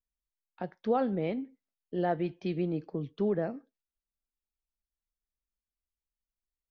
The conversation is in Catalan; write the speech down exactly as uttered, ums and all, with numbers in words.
Actualment, la vitivinicultura